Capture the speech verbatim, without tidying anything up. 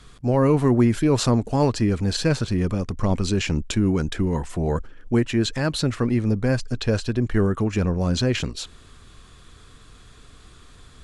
Moreover, we feel some quality of necessity about the proposition two and two are four, which is absent from even the best attested empirical generalizations.